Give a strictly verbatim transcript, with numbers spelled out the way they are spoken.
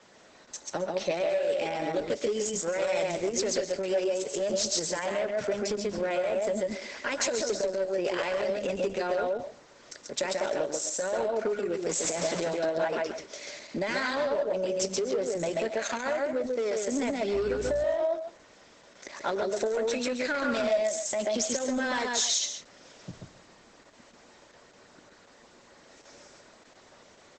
Okay, and look at these breads. These are the three eighths inch designer printed breads. And I chose to go with the Island Indigo, which I thought looked so pretty with this Daffodil Delight. Now what we need to do is make a card with this. Isn't that beautiful? I look forward to your comments. Thank you so much.